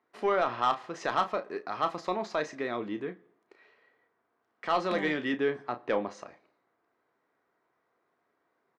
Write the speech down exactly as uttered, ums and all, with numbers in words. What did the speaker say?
for a Rafa, se a Rafa, a Rafa só não sai se ganhar o líder. Caso ela é. ganhe o líder, a Thelma sai.